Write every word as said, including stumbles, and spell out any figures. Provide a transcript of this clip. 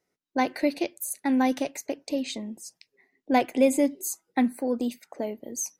Like crickets and like expectations, like lizards and four-leaf clovers.